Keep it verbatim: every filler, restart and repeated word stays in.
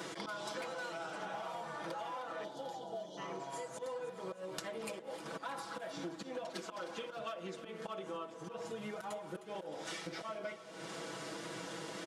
Ask questions, do not decide. Do not let his big bodyguard rustle you out the door and try to make